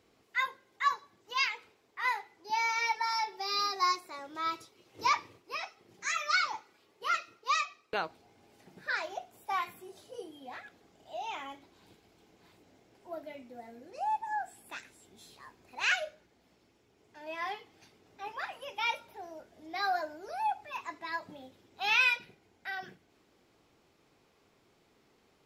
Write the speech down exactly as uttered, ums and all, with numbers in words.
Oh, oh, yeah. Oh, yeah, I love Bella so much. Yep, yep, I love it. Yep, yep. Go. Hi, it's Sassy here. And we're going to do a little Sassy show today. And I want you guys to know a little bit about me. And, um...